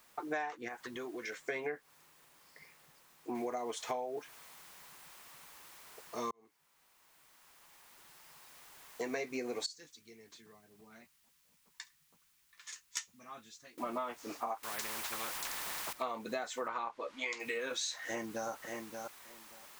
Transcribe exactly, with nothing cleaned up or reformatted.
that, you have to do it with your finger, from what I was told. Um, it may be a little stiff to get into right away, but I'll just take my knife and pop right into it. Um, but that's where the hop-up unit is, and uh, and uh, and. Uh,